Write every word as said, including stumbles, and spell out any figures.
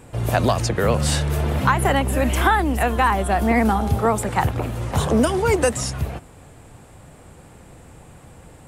Had lots of girls. I sat next to a ton of guys at Marymount Girls Academy. Oh, no way, that's...